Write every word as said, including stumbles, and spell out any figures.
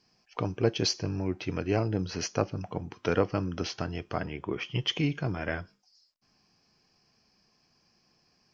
W komplecie z tym multimedialnym zestawem komputerowym dostanie Pani głośniczki i kamerę